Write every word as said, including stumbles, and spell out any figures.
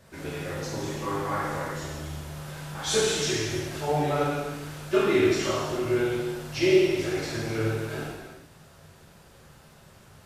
Substitute the formula. W is twelve hundred, G is eight hundred,